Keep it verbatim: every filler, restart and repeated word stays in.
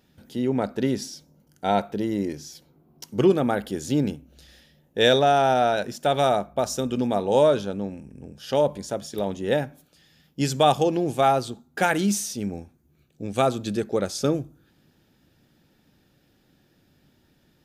que uma atriz, a atriz Bruna Marquezine, ela estava passando numa loja, num, num shopping, sabe-se lá onde é, e esbarrou num vaso caríssimo, um vaso de decoração,